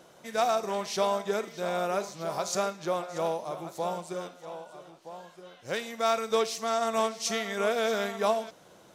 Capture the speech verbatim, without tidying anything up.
در و شاگرد رزم حسن جان یا ابو فاضل، هی بر دشمنان چیره یا